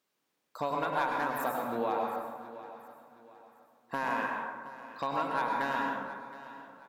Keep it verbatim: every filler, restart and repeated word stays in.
ของนักอาบน้ำฝักบัวห้าของนักอาบน้ำ